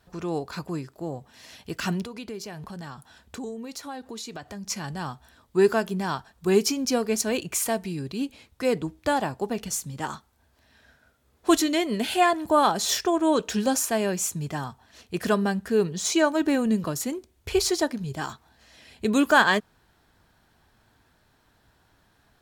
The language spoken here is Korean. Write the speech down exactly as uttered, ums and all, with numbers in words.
으로 가고 있고 감독이 되지 않거나 도움을 처할 곳이 마땅치 않아 외곽이나 외진 지역에서의 익사 비율이 꽤 높다라고 밝혔습니다. 호주는 해안과 수로로 둘러싸여 있습니다. 그런 만큼 수영을 배우는 것은 필수적입니다. 물가 안